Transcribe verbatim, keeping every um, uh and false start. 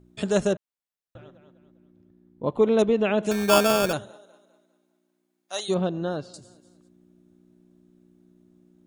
محدثة وكل بدعة ضلالة. أيها الناس،